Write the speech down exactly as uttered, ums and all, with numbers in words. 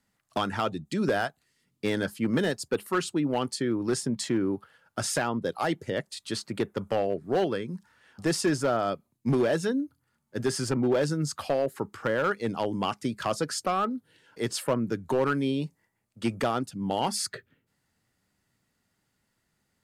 on how to do that in a few minutes. But first, we want to listen to a sound that I picked just to get the ball rolling. This is a muezzin. This is a muezzin's call for prayer in Almaty, Kazakhstan. It's from the Gorny Gigant Mosque.